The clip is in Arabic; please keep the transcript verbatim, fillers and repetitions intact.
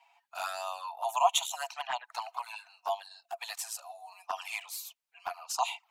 اوفرواتش اخذت منها نقدر نقول نظام الابيليتيز او نظام الهيروز بالمعنى صح.